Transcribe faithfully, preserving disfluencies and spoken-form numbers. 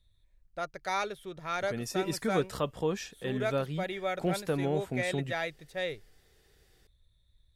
Vous connaissez, est-ce que votre approche, elle varie constamment en fonction du...